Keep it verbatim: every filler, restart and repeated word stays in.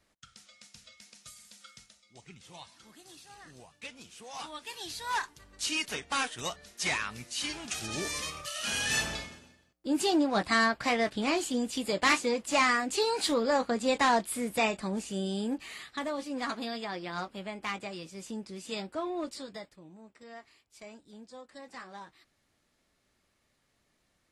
我跟你说，我跟你说，我跟你说，我跟你说，七嘴八舌讲清楚。迎接你我他，快乐平安行，七嘴八舌讲清楚，乐活街道自在同行。好的，我是你的好朋友瑶瑶，陪伴大家也是新竹县公务处的土木科陈银洲科长了。